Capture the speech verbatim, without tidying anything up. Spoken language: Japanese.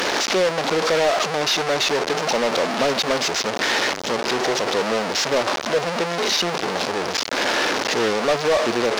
で、まあ、これから毎週毎週やっていこうかなと、毎日毎日ですね、やっていこうかと思うんですが、もう本当にシンプルなことです。えー、まずは腕立